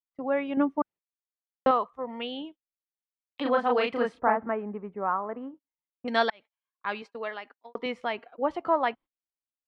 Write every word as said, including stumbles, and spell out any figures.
to wear uniform. So for me, it was a way to express my individuality. You know, like I used to wear like all this like what's it called like